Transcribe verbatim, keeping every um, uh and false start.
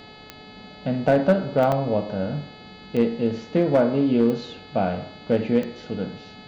Entitled Groundwater, it is still widely used by graduate students.